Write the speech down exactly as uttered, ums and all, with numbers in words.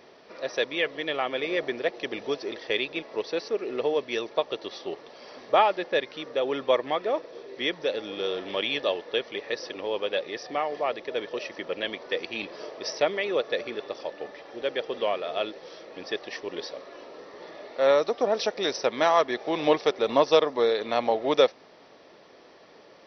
اسابيع من العمليه بنركب الجزء الخارجي البروسيسور اللي هو بيلتقط الصوت. بعد تركيب ده والبرمجه بيبدا المريض او الطفل يحس ان هو بدا يسمع، وبعد كده بيخش في برنامج تاهيل السمعي والتاهيل التخاطبي، وده بياخد له على الاقل من ست شهور لسنه. دكتور، هل شكل السماعه بيكون ملفت للنظر بانها موجوده